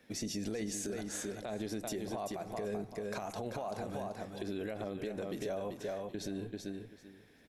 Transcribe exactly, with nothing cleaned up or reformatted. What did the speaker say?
游戏其实类似类似，当然就是简化版跟跟卡通化他们，就是让他们变得比较比较就是就是。